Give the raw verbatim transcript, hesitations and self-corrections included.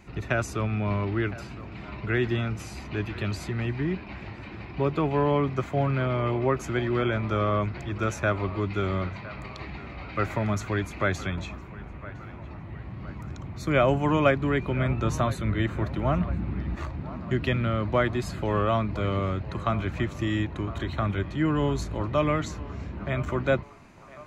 It has some uh, weird gradients that you can see maybe, but overall the phone uh, works very well, and uh, it does have a good uh, performance for its price range. So yeah, overall I do recommend the Samsung A forty-one. You can uh, buy this for around uh, two hundred fifty to three hundred euros or dollars, and for that